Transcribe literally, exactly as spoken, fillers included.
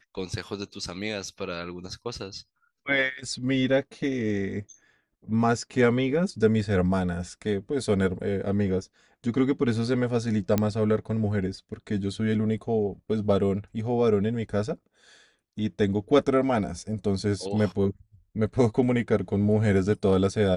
consejos de tus amigas para algunas cosas. Pues mira que más que amigas de mis hermanas, que pues son her- eh, amigas, yo creo que por eso se me facilita más hablar con mujeres, porque yo soy el único pues varón, hijo varón en mi casa y tengo cuatro hermanas, entonces me Oh, puedo, me puedo comunicar con mujeres de todas las edades.